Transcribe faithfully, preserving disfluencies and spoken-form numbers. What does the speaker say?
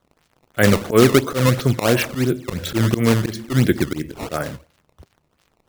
Eine Folge können zum Beispiel Entzündungen des Bindegewebes sein.